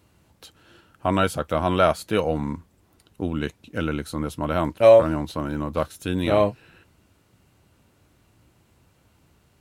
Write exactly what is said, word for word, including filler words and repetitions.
Han har ju sagt att han läste ju om olyck, eller liksom det som hade hänt ja. Brian Johnson i några dagstidningar. Ja.